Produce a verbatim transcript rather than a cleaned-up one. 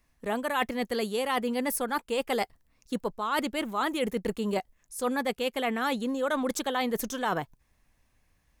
ரங்கராட்டினத்துல ஏறாதீங்கன்னு சொன்னா கேக்கல, இப்ப பாதி பேர் வாந்தி எடுத்துட்டு இருக்கீங்க. சொன்னத கேக்கலன்னா இன்னியோட முடிச்சுக்கலாம் இந்த சுற்றுலாவ.